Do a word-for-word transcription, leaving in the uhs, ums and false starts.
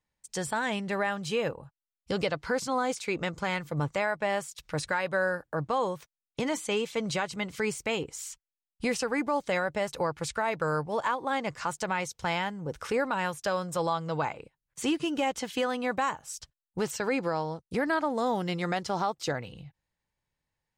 designed around you. You'll get a personalized treatment plan from a therapist, prescriber, or both in a safe and judgment-free space. Your Cerebral therapist or prescriber will outline a customized plan with clear milestones along the way, so you can get to feeling your best. With Cerebral, you're not alone in your mental health journey.